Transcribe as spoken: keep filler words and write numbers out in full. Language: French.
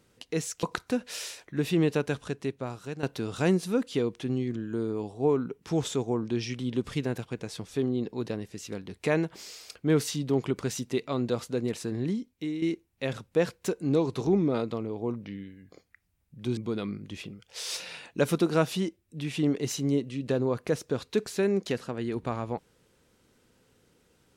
Escoct. Le film est interprété par Renate Reinsve, qui a obtenu le rôle, pour ce rôle de Julie, le prix d'interprétation féminine au dernier festival de Cannes, mais aussi donc le précité Anders Danielsen-Lee et Herbert Nordrum dans le rôle du deuxième bonhomme du film. La photographie du film est signée du Danois Kasper Tuxen, qui a travaillé auparavant